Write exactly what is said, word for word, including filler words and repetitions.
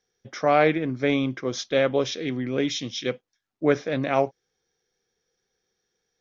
tried in vain to establish a relationship with an alcoholic.